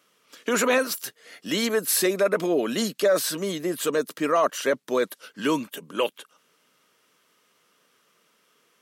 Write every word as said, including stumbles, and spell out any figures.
Hur som helst, livet seglade på lika smidigt som ett piratskepp på ett lugnt blått